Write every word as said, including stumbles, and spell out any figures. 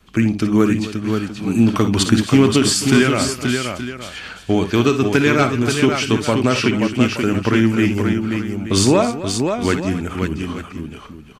принято говорить, ну, как бы сказать, к ним относится толерантность. Вот. И вот эта толерантность, что по отношению к некоторым проявлениям зла в отдельных людях,